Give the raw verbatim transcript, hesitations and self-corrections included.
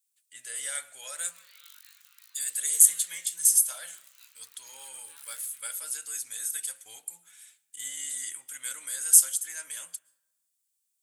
E daí agora, eu entrei recentemente nesse estágio, eu tô, vai, vai fazer dois meses daqui a pouco, e o primeiro mês é só de treinamento.